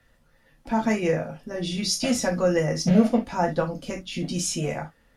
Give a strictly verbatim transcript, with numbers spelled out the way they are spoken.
Par ailleurs, la justice angolaise n'ouvre pas d'enquête judiciaire.